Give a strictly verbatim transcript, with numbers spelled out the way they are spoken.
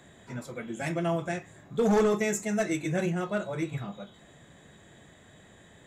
नसों का डिजाइन बना होता है। दो होल होते हैं इसके अंदर, एक इधर यहाँ पर और एक यहाँ पर।